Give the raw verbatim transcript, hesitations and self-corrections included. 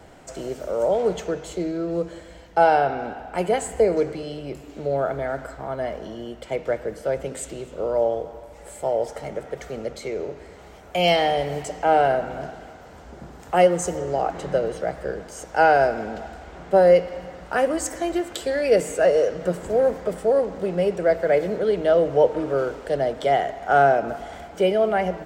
Steve Earle, which were two, um, I guess there would be more Americana-y type records, though I think Steve Earle falls kind of between the two. And um, I listened a lot to those records. Um, but I was kind of curious. I, before before we made the record, I didn't really know what we were going to get. Um, Daniel and I had